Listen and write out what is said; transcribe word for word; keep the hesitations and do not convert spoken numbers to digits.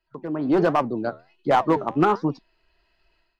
तो मैं ये जवाब दूंगा कि आप लोग अपना सोच